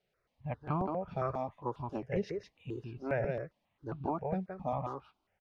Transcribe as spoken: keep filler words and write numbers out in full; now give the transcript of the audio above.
The top half of the disc is red, the bottom half